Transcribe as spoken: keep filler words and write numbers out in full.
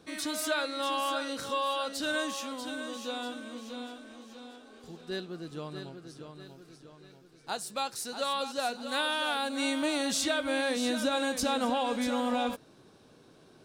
چه سلای خاطرشون بدم. خوب دل بده جان ما. اسبق صدا زد نه نیمه شب یه زن تنها بیرون رفت.